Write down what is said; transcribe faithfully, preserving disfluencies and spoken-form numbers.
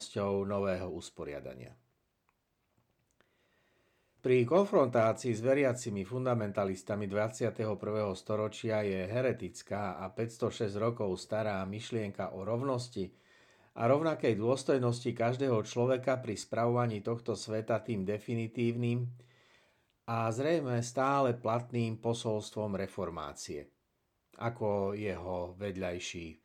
súčasťou nového usporiadania. Pri konfrontácii s veriacimi fundamentalistami dvadsiateho prvého storočia je heretická a päťstošesť rokov stará myšlienka o rovnosti a rovnakej dôstojnosti každého človeka pri spravovaní tohto sveta tým definitívnym a zrejme stále platným posolstvom reformácie, ako jeho vedľajší